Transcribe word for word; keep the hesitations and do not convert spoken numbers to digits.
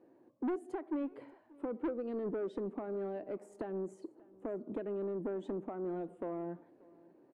This technique for proving an inversion formula extends for getting an inversion formula for